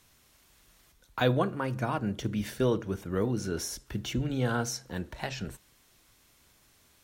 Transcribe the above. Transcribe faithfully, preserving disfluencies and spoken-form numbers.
I want my garden to be filled with roses, petunias and passion.